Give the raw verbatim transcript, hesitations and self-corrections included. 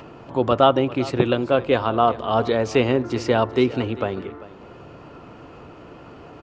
आपको बता दें कि श्रीलंका के हालात आज ऐसे हैं जिसे आप देख नहीं पाएंगे।